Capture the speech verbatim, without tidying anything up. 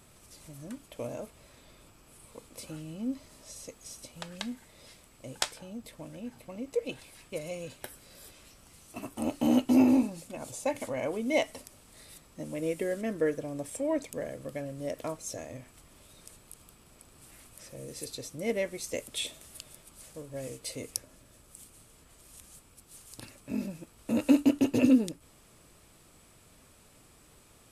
ten, twelve, fourteen, sixteen, eighteen, twenty, twenty-three. Yay. Now the second row we knit. And we need to remember that on the fourth row we're going to knit also. So this is just knit every stitch for row two.